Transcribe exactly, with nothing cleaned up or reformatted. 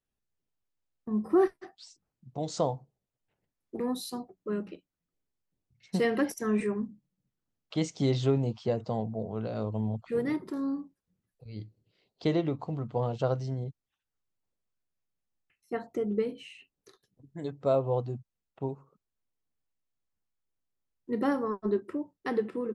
En quoi? Bon sang. Bon sang. Ouais, ok. Je savais même pas que c'était un juron. Qu'est-ce qui est jaune et qui attend? Bon, là, vraiment. Jonathan. Oui. Quel est le comble pour un jardinier? Faire tête bêche. Ne pas avoir de peau. Ne pas avoir de peau. Ah, de peau, le